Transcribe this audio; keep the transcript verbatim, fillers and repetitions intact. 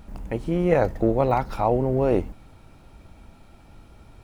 ไอ้เหี้ยกูก็รักเขานะเว้ย